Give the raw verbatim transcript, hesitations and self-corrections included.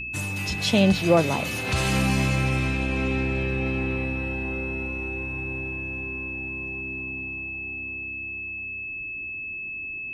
to change your life.